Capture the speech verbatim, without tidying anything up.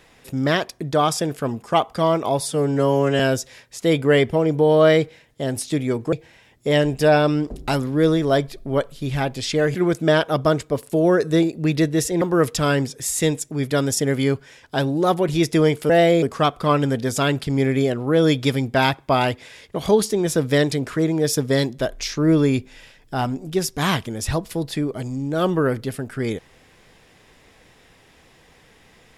Matt Dawson from CropCon, also known as Stay Gray Ponyboy and Studio Gray. And um, I really liked what he had to share. I did with Matt a bunch before they, we did this a number of times since we've done this interview. I love what he's doing for the CropCon and the design community and really giving back by you know, hosting this event and creating this event that truly um, gives back and is helpful to a number of different creatives.